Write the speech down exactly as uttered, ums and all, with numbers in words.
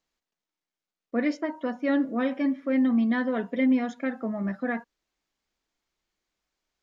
Por esta actuación, Walken fue nominado al Premio Oscar como mejor actor.